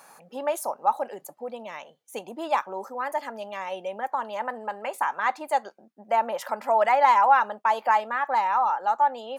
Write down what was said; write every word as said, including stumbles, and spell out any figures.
พี่ไม่สนว่าคนอื่นจะพูดยังไงสิ่งที่พี่อยากรู้คือว่าจะทำยังไงในเมื่อตอนนี้มันมันไม่สามารถที่จะ damage control ได้แล้วอ่ะมันไปไกลมากแล้วอ่ะแล้วตอนนี้